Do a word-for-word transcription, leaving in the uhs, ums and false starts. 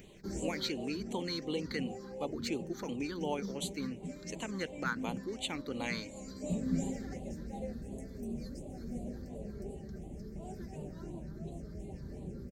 Ngoại trưởng Mỹ Tony Blinken và Bộ trưởng Quốc phòng Mỹ Lloyd Austin sẽ thăm Nhật Bản và Hàn Quốc trong tuần này.